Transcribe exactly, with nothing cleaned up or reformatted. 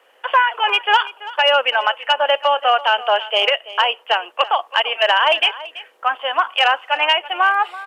皆さんこんにちは。火曜日の街角レポートを担当している愛ちゃんこと有村愛です。今週もよろしくお願いします。